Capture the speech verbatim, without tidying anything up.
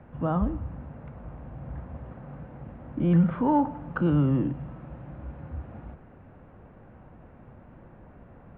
Il faut que